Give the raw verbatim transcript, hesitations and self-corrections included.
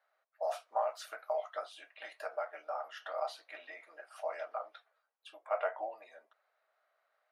Oftmals wird auch das südlich der Magellanstraße gelegene Feuerland zu Patagonien.